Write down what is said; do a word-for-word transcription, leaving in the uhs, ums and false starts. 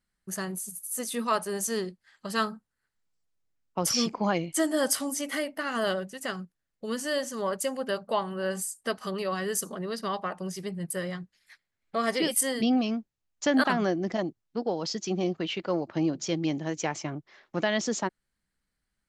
吴三这这句话真的是好像好奇怪耶，真的冲击太大了。就讲我们是什么见不得光的的朋友还是什么？你为什么要把东西变成这样？然后他就一直明明正当的，嗯、你看，如果我是今天回去跟我朋友见面，他的家乡，我当然是三